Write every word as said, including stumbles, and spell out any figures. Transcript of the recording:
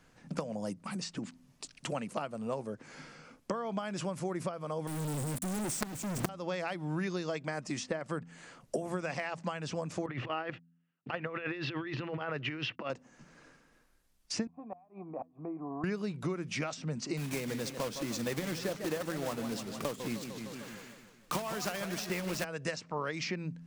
Going late, minus two twenty-five on an over. Burrow minus one forty-five on over. By the way, I really like Matthew Stafford over the half minus one forty-five. I know that is a reasonable amount of juice, but Cincinnati has made really good adjustments in-game in this postseason. They've intercepted everyone in this postseason. Carrs, I understand, was out of desperation.